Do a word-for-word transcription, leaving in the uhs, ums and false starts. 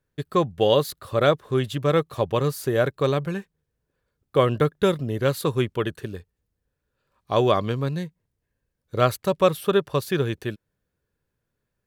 ଏକ ବସ୍ ଖରାପ ହୋଇଯିବାର ଖବର ସେୟାର କଲାବେଳେ କଣ୍ଡକ୍ଟର ନିରାଶ ହୋଇପଡ଼ିଥିଲେ, ଆଉ ଆମେମାନେ ରାସ୍ତା ପାର୍ଶ୍ୱରେ ଫସି ରହିଥିଲୁ।